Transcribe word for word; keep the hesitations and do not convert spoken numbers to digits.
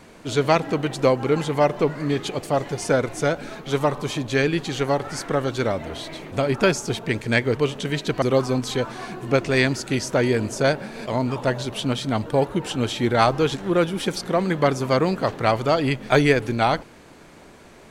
Że warto być dobrym, że warto mieć otwarte serce, że warto się dzielić i że warto sprawiać radość. No i to jest coś pięknego, bo rzeczywiście Pan, rodząc się w betlejemskiej stajence, On także przynosi nam pokój, przynosi radość. Urodził się w skromnych bardzo warunkach, prawda? I, a jednak